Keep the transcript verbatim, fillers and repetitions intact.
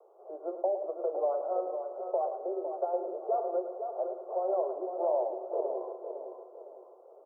of the feline host, despite Billy saying the government has its priorities wrong.